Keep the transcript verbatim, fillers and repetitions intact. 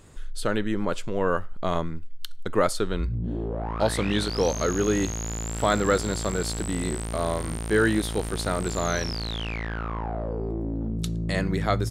starting to be much more um, aggressive and also musical. I really find the resonance on this to be um, very useful for sound design. And we have this